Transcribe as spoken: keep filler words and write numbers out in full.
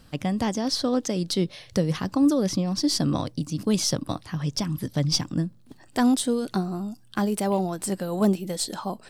来跟大家说这一句对于他工作的形容是什么，以及为什么他会这样子分享呢？当初嗯，阿丽在问我这个问题的时候，